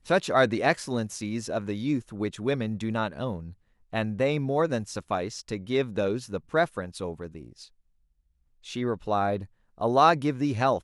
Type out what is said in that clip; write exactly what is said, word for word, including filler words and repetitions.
Such are the excellencies of the youth which women do not own, and they more than suffice to give those the preference over these." She replied, "Allah give thee health.